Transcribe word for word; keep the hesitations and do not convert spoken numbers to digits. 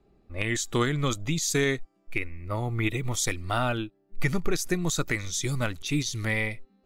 En esto Él nos dice que no miremos el mal, que no prestemos atención al chisme,